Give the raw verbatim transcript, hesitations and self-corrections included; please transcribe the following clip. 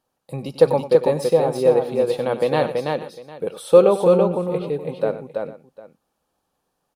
En dicha competencia había definición a penales, pero solo con un ejecutante.